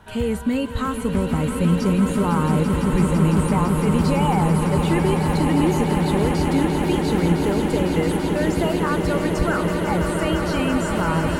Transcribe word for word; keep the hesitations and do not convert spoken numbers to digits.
K is made possible by Saint James Live, presenting South City Jazz, a tribute to the music of George Duke featuring Phil Davis, Thursday, October twelfth at Saint James Live.